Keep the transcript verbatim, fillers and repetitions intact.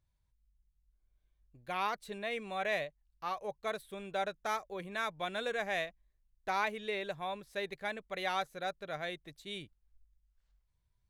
गाछ नहि मरय आ ओकर सुन्दरता ओहिना बनल रहय, ताहि लेल हम सदिखन प्रयासरत रहैत छी।